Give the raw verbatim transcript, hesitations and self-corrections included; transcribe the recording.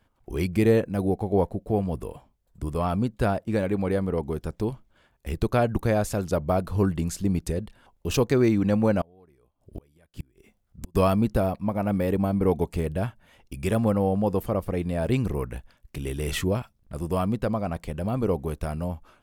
Wĩingĩre na guoko gwaku kwa ũmotho. Thutha wa mita igana rĩmwe rĩa mĩrongo ĩtatũ, hĩtũka nduka ya Salzburg Holdings Limited, ucoke wĩyune mwena ũrĩo wa Iyakiwe. Thutha wa mita magana merĩ ma mĩrongo kenda, ingĩra mwena wa ũmotho barabara-inĩ ya Ring Road, Kileleshwa, na thutha wa mita magana kenda ma mĩrongo ĩtano,